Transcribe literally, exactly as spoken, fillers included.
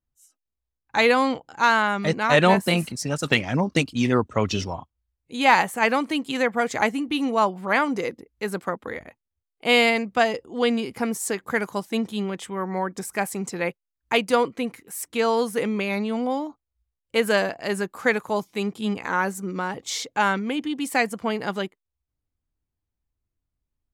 I don't, um, I, not I don't necess- think, see, that's the thing. I don't think either approach is wrong. Yes. I don't think either approach, I think being well-rounded is appropriate. And, but when it comes to critical thinking, which we're more discussing today, I don't think skills and manual is a, is a critical thinking as much. Um, maybe besides the point of like,